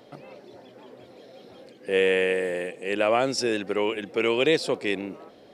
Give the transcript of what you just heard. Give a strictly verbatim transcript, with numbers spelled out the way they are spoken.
eh, el avance, del pro, el progreso que